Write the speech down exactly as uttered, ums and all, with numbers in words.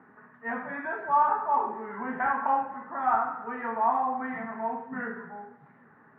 If in this life only we have hope in Christ, we of all men are most miserable.